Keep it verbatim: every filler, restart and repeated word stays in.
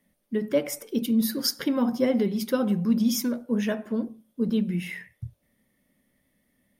Le texte est une source primordiale de l'histoire du bouddhisme au Japon au début.